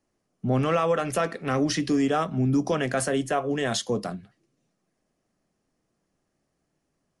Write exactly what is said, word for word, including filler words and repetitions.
Monolaborantzak nagusitu dira munduko nekazaritza gune askotan.